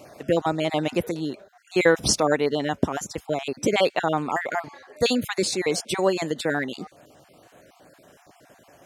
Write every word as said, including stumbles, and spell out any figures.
to build momentum and get the year started in a positive way. Today, um, our, our theme for this year is Joy in the Journey.